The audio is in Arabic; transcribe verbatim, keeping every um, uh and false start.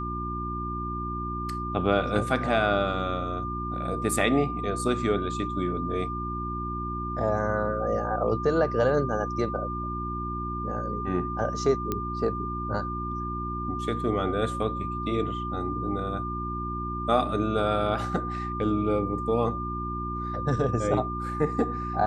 طب فاكهة فاكهة. آه، تساعدني، صيفي ولا شتوي ولا ايه؟ آه يعني قلت لك غالبا انت هتجيبها يعني. مم. آه، شتوي شتوي آه. شتوي ما عندناش فواكه كتير عندنا. اه ال البرتقال. صح. ايوه.